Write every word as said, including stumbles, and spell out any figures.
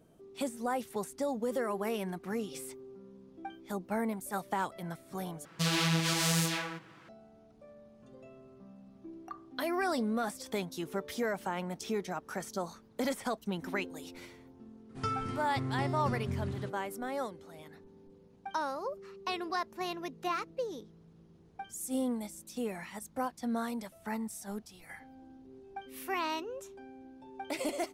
his life will still wither away in the breeze. He'll burn himself out in the flames. I really must thank you for purifying the teardrop crystal. It has helped me greatly. But I've already come to devise my own plan. Oh? And what plan would that be? Seeing this tear has brought to mind a friend so dear. Friend?